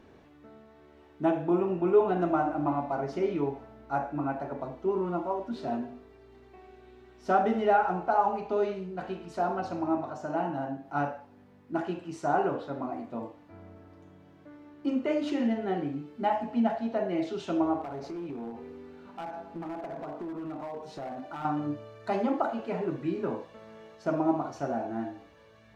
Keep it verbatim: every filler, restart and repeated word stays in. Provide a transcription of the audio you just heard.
Nagbulong-bulungan naman ang mga Pariseyo at mga tagapagturo ng kautusan. Sabi nila ang taong ito'y nakikisama sa mga makasalanan at nakikisalo sa mga ito. Intentionally na ipinakita ni Jesus sa mga Pariseyo at mga tagapagturo ng kautusan ang kanyang pakikihalubilo sa mga makasalanan.